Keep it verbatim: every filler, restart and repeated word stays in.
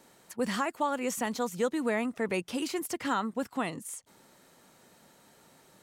With high-quality essentials you'll be wearing for vacations to come with Quince.